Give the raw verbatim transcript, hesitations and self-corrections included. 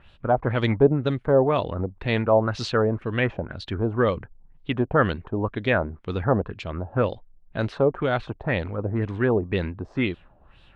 but after having bidden them farewell and obtained all necessary information as to his road, he determined to look again for the hermitage on the hill, and so to ascertain whether he had really been deceived.